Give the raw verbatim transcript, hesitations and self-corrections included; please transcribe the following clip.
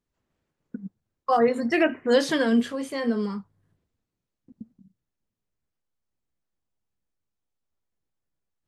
不好意思，这个词是能出现的吗？